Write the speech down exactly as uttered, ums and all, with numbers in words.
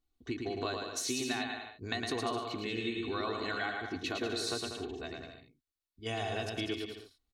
people, but seeing that mental health community grow and interact with each other is such a cool thing. Yeah, that's beautiful.